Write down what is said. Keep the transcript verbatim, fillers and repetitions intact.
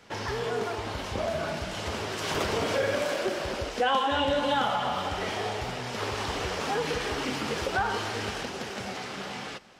加油加油加油！